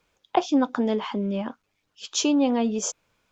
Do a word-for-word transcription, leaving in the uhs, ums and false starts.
Ad k-neqqen lḥenni, keččini, a yis-s.